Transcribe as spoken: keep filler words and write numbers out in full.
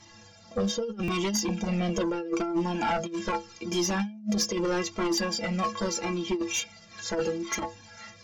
Also, the measures implemented by the government are designed to stabilize prices and not cause any huge sudden drop.